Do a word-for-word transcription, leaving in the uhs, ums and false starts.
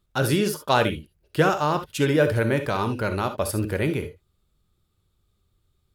عزیز قاری، کیا آپ چڑیا گھر میں کام کرنا پسند کریں گے؟